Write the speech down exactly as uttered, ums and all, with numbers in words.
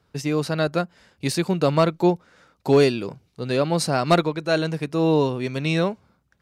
Es Diego Sanata y estoy junto a Marco Coelho, donde vamos a... Marco, ¿qué tal? Antes que todo, bienvenido.